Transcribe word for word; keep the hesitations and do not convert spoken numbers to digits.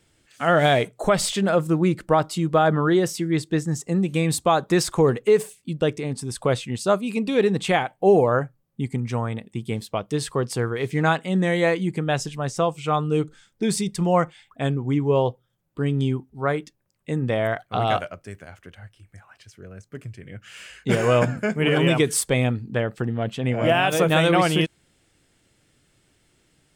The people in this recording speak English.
All right. Question of the week brought to you by Maria Serious Business in the GameSpot Discord. If you'd like to answer this question yourself, you can do it in the chat, or you can join the GameSpot Discord server. If you're not in there yet, you can message myself, Jean-Luc, Lucy, Timur, and we will bring you right in there. Oh, I uh, got to update the After Dark email. I just realized, but continue. Yeah, well, we only yeah. get spam there pretty much anyway. Yeah, now, that, now that no we one